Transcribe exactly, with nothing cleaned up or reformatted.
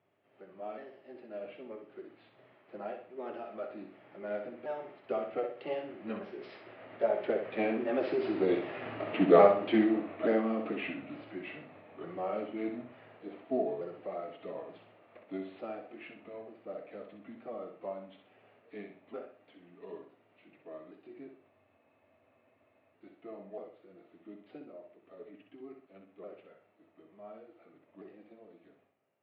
My international movie critics. Tonight we're going to talk about the American film Star Trek ten Nemesis. Star Trek ten Nemesis is a two thousand two Paramount Pictures fiction. The Myers rating is four out of five stars. This science fiction film is about Captain Picard finds a threat to Earth. Should you buy this ticket? This film works, and it's a good send-off for Patrick Stewart and Star Trek. The Myers have a great entertainment weekend.